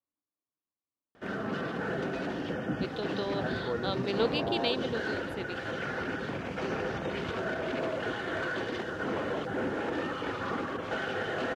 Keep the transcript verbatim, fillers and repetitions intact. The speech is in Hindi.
तो तो आ, मिलोगे कि नहीं मिलोगे उनसे भी?